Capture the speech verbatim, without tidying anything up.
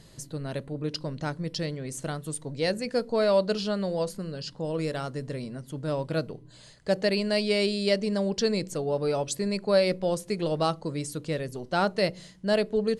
Na republičkom takmičenju iz francuskog jezika koje je održano u osnovnoj školi Rade Drinac u Beogradu. Katarina je i jedina učenica u ovoj opštini koja je postigla ovako visoke rezultate na republičkom